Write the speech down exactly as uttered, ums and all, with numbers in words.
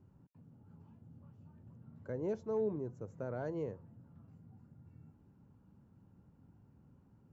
конечно умница старание